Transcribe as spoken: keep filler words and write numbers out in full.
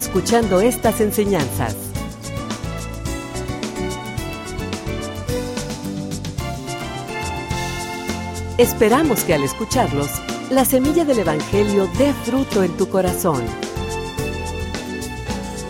escuchando estas enseñanzas. Esperamos que al escucharlos, la semilla del Evangelio dé fruto en tu corazón.